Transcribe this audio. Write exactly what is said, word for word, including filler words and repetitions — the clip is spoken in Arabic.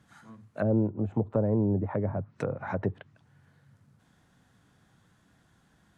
أنا مش مقتنعين إن دي حاجة هت هتفرق.